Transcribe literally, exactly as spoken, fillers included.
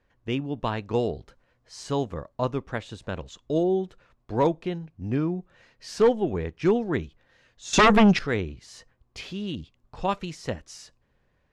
They will buy gold, silver, other precious metals, old, broken, new, silverware, jewelry, serving trays, tea, coffee sets,